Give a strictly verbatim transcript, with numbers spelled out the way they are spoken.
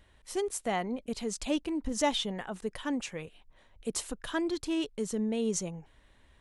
Since then, it has taken possession of the country. Its fecundity is amazing.